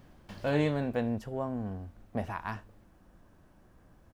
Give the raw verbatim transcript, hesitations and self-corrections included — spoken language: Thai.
เอ้ยมันเป็นช่วงเมษา